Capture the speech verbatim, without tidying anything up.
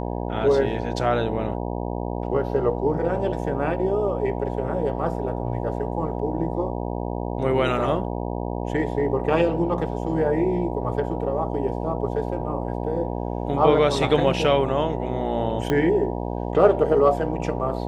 Ah, pues, sí, ese chaval es bueno. Pues se le ocurre en el escenario impresionante y además en la comunicación con el público. Muy bueno, ¿no? Sí, sí, porque hay algunos que se sube ahí como a hacer su trabajo y ya está. Pues este no, este... Un poco así como gente. Show, ¿no? Como... Sí, claro, entonces lo hace mucho más,